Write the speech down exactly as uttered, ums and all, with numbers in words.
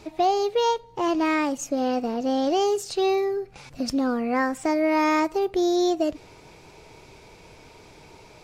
a favorite, and I swear that it is true. There's nowhere else I'd rather be than